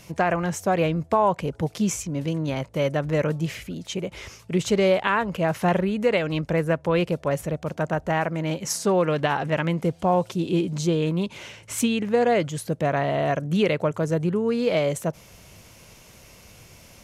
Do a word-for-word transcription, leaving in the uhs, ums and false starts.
Raccontare una storia in poche, pochissime vignette è davvero difficile. Riuscire anche a far ridere è un'impresa poi che può essere portata a termine solo da veramente pochi geni. Silver, giusto per dire qualcosa di lui, è stato